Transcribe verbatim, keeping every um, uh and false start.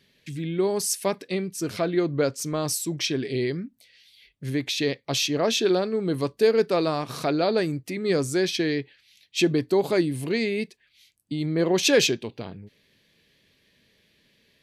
בשבילו שפת אם צריכה להיות בעצמה סוג של אם, וכשהשירה שלנו מבטרת על החלל האינטימי הזה ש, שבתוך העברית, היא מרוששת אותנו.